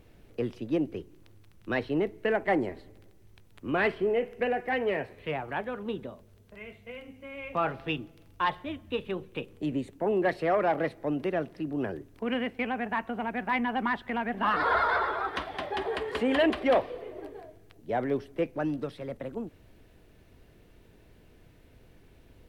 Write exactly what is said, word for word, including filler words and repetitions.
El siguiente. Machinet Pelacañas. Machinet Pelacañas. Se habrá dormido. Presente. Por fin. Acérquese usted. Y dispóngase ahora a responder al tribunal. Juro decir la verdad, toda la verdad y nada más que la verdad. ¡Silencio! Y hable usted cuando se le pregunte.